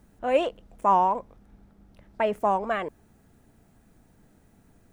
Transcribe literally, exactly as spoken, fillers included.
เฮ้ยฟ้องไปฟ้องมัน